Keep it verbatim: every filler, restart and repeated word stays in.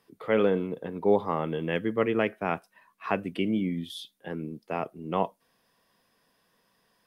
Krillin and Gohan and everybody like that had the Ginyus and that not